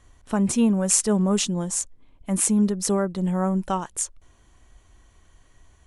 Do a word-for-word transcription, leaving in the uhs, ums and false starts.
Fantine was still motionless, and seemed absorbed in her own thoughts.